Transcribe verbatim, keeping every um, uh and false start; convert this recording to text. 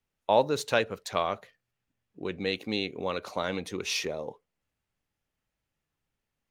All this type of talk would make me want to climb into a shell.